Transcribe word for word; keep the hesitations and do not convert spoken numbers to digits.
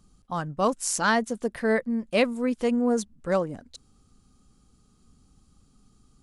On both sides of the curtain, everything was brilliant.